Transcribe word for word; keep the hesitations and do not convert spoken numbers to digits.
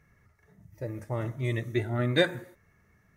thin client unit behind it.